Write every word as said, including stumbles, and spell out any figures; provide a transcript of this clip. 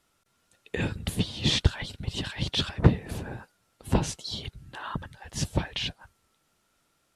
Irgendwie streicht mir die Rechtschreibhilfe fast jeden Namen als falsch an.